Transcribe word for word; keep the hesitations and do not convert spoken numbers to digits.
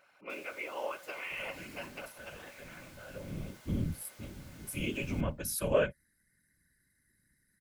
มึงกับพี่โอ๊ตใช่ไหม Vídeo de uma pessoa